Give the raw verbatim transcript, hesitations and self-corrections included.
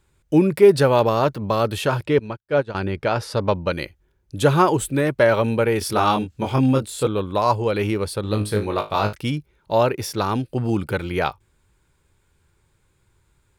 उनके जवाबात बादशाह के मक्का जाने का सबब बने, जहाँ उसने पैग़म्बर-ए इस्लाम मुहम्मद सल्लल्लाहु अलैहि वसल्लम से मुलाक़ात की और इस्लाम क़बूल कर लिया।